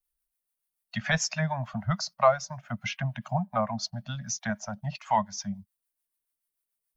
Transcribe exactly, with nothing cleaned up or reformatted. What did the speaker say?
Die Festlegung von Höchstpreisen für bestimmte Grundnahrungsmittel ist derzeit nicht vorgesehen.